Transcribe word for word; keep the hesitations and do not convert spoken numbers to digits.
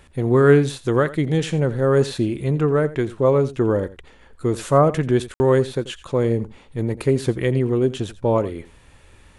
And whereas the recognition of heresy, indirect as well as direct, goes far to destroy such claim in the case of any religious body.